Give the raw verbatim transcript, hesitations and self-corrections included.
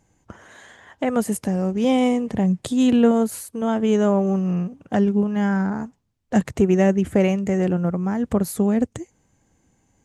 Hemos estado bien, tranquilos, no ha habido un, alguna actividad diferente de lo normal, por suerte.